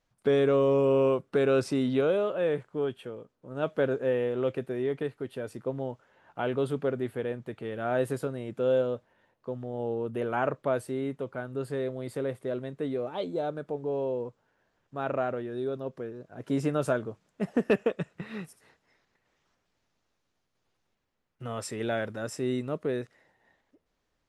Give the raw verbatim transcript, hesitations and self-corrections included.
Pero, pero si yo eh, escucho una per- eh, lo que te digo que escuché, así como algo súper diferente, que era ese sonidito de- como del arpa así tocándose muy celestialmente, yo, ay, ya me pongo más raro. Yo digo, no, pues aquí sí no salgo. No, sí, la verdad sí, no, pues.